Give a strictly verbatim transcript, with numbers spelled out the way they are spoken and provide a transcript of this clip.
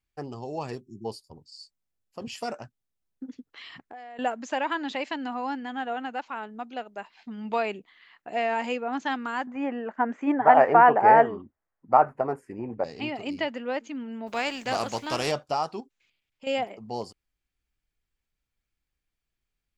ان هو هيبقى باظ خلاص، فمش فارقه. أه لا بصراحة أنا شايفة إن هو إن أنا لو أنا دافعة المبلغ ده في موبايل أه هيبقى مثلا معدي الخمسين بقى ألف على قيمته الأقل. كام بعد ثمان سنين؟ بقى أيوة قيمته أنت ايه؟ دلوقتي من الموبايل ده بقى أصلا البطاريه بتاعته هي باظت.